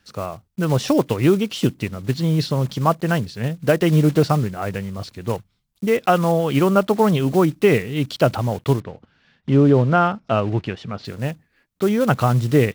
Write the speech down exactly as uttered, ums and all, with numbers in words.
ですか。でもショート、遊撃手っていうのは別にその決まってないんですね。大体二塁と三塁の間にいますけど、で、あの、いろんなところに動いて、来た球を取るというような動きをしますよね。というような感じで、